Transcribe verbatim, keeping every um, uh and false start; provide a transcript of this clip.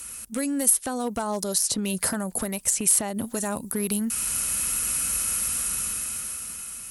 "Bring this fellow Baldos to me, Colonel Quinnox," he said, without greeting.